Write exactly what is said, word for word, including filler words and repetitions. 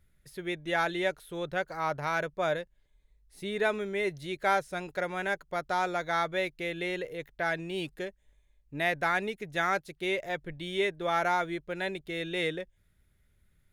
विश्वविद्यालयक शोधक आधार पर, सीरममे जीका सङ्क्रमणक पता लगाबय लेल एकटा नीक, नैदानिक जाँच के एफडीए द्वारा विपणन के लेल।